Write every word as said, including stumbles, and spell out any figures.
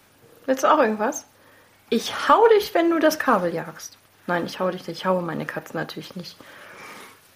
Willst du auch irgendwas? Ich hau dich, wenn du das Kabel jagst. Nein, ich hau dich nicht. Ich haue meine Katzen natürlich nicht.